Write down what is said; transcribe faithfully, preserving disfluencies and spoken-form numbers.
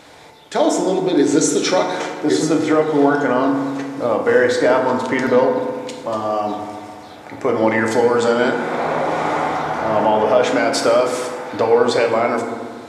Tell us a little bit, is this the truck? This is the truck we're working on. Uh, Barry Scavlin's Peterbilt. Um, putting one of your floors in it. Um, all the hush mat stuff, doors, headliner